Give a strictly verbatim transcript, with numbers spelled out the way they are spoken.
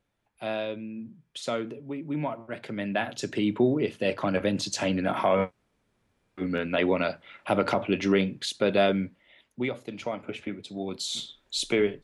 Um, so we, we might recommend that to people if they're kind of entertaining at home and they want to have a couple of drinks. But um, we often try and push people towards spirits